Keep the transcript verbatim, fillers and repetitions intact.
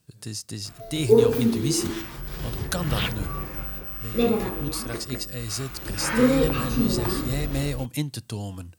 Het is, het is tegen jouw intuïtie. Want hoe kan dat nu? Ik moet straks X, Y, Z presteren en nu zeg jij mij om in te tomen.